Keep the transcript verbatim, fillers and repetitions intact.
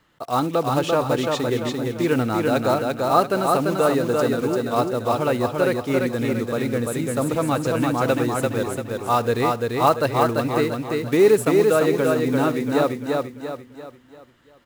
ಆಂಗ್ಲ ಭಾಷಾ ಪರೀಕ್ಷೆಯಲ್ಲಿ ಉತ್ತೀರ್ಣನಾದಾಗ ಆತನ ಸಮುದಾಯದ ಜನರು ಆತ ಬಹಳ ಎತ್ತರಕ್ಕೇರಿದನೆಂದು ಪರಿಗಣಿಸಿ ಸಂಭ್ರಮಾಚರಣೆ ಮಾಡಬಯಸಿದರು. ಆದರೆ ಆತ ಹೇಳುವಂತೆ ಬೇರೆ ಸಮುದಾಯಗಳಲ್ಲಿನ ವಿದ್ಯಾ